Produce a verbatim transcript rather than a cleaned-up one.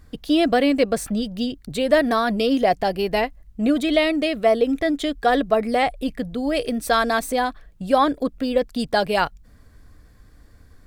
इक्कियें ब'रें दे बसनीक गी, जेह्‌दा नांऽ नेईं लैता गेदा ऐ, न्यूजीलैंड दे वेलिंगटन च कल्ल बडलै इक दुए इन्सान आसेआ यौन उत्पीड़त कीता गेआ।